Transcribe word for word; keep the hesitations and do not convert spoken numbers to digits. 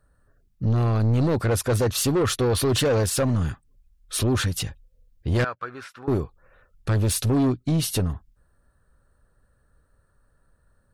но не мог рассказать всего, что случалось со мною. Слушайте, я повествую, повествую истину».